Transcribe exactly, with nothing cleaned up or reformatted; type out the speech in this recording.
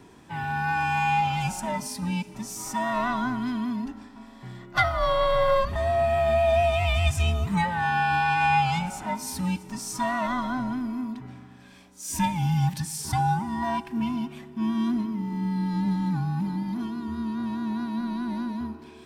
So sweet the sound, amazing grace, how sweet the sound, saved a soul like me. Mm-hmm.